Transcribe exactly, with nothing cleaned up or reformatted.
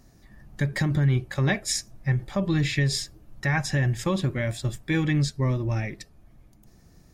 The company collects and publishes data and photographs of buildings worldwide.